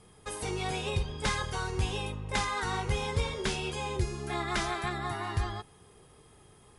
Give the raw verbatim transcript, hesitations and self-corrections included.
Señorita bonita, I really need it now.